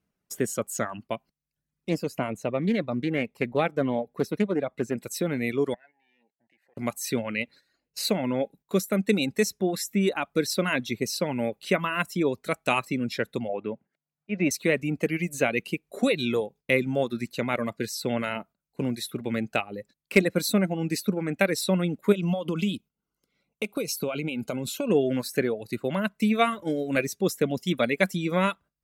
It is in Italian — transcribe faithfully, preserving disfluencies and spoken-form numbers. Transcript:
stessa zampa. In sostanza, bambini e bambine che guardano questo tipo di rappresentazione nei loro anni di formazione sono costantemente esposti a personaggi che sono chiamati o trattati in un certo modo. Il rischio è di interiorizzare che quello è il modo di chiamare una persona con un disturbo mentale, che le persone con un disturbo mentale sono in quel modo lì. E questo alimenta non solo uno stereotipo, ma attiva una risposta emotiva negativa